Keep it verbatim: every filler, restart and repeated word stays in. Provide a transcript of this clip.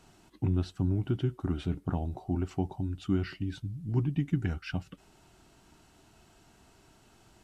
Um das vermutete größere Braunkohlevorkommen zu erschließen, wurde die Gewerkschaft